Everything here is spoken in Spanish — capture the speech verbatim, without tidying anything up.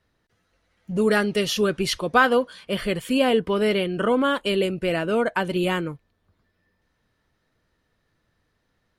Durante su episcopado ejercía el poder en Roma el emperador Adriano.